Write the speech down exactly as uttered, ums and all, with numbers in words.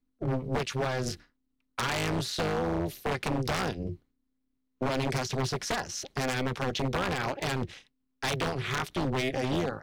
which was, I am so freaking done running customer success, and I'm approaching burnout, and I don't have to wait a year.